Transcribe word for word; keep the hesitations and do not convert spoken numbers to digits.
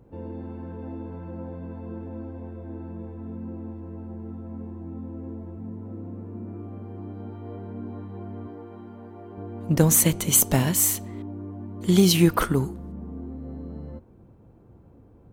Dans cet espace, les yeux clos,